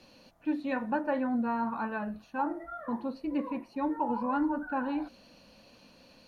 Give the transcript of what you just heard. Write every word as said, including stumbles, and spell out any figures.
Plusieurs bataillons d'Ar al-Sham font aussi défection pour rejoindre Tahrir.